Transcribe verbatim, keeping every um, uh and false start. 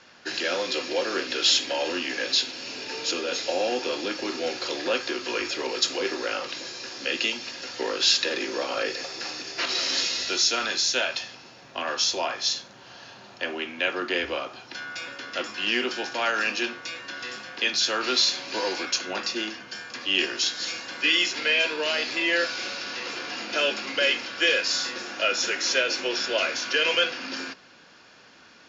Gallons of water into smaller units so that all the liquid won't collectively throw its weight around, making for a steady ride. The sun is set on our slice, and we never gave up. A beautiful fire engine in service for over twenty years. These men right here helped make this a successful slice. Gentlemen,